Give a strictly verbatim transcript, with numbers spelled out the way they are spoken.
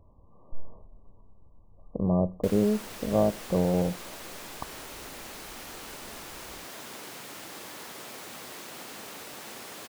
Смотреть сватов.